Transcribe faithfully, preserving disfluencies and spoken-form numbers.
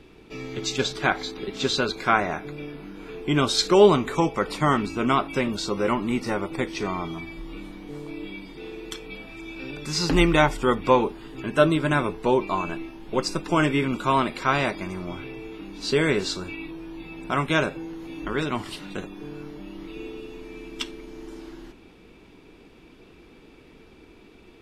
It's just text. It just says kayak. You know, skull and cope are terms. They're not things, so they don't need to have a picture on them. This is named after a boat, and it doesn't even have a boat on it. What's the point of even calling it kayak anymore? Seriously. I don't get it. I really don't get it.